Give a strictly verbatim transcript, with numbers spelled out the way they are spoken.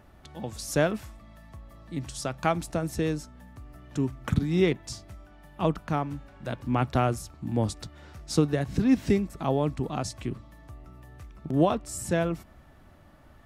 of self into circumstances to create outcome that matters most. So there are three things I want to ask you. What self